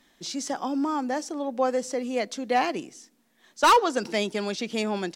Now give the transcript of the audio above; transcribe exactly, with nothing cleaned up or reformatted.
She said, oh, Mom, that's the little boy that said he had two daddies. So I wasn't thinking when she came home and